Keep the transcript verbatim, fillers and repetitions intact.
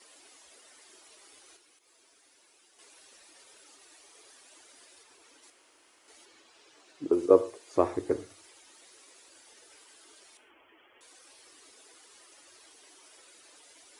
بالظبط صح كده.